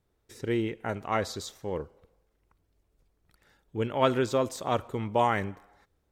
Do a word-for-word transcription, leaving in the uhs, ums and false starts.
three and ISIS four. When all results are combined,